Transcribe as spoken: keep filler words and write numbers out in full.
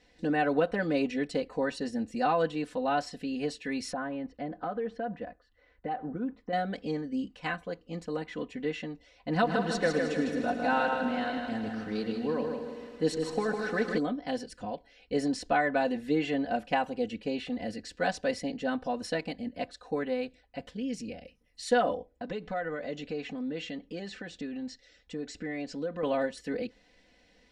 No matter what their major, take courses in theology, philosophy, history, science, and other subjects that root them in the Catholic intellectual tradition and help them discover the truth about God, man, and the created world. This core curriculum, as it's called, is inspired by the vision of Catholic education as expressed by Saint John Paul the Second in Ex Corde Ecclesiae. So, a big part of our educational mission is for students to experience liberal arts through a